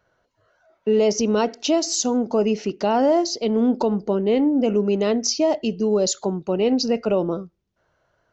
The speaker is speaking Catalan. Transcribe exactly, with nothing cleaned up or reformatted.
Les imatges són codificades en un component de luminància i dues components de croma.